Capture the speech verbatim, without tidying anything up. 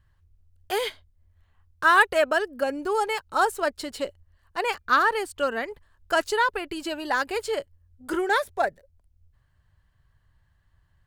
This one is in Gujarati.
એહ! આ ટેબલ ગંદુ અને અસ્વચ્છ છે અને આ રેસ્ટોરન્ટ કચરાપેટી જેવી લાગે છે. ઘૃણાસ્પદ!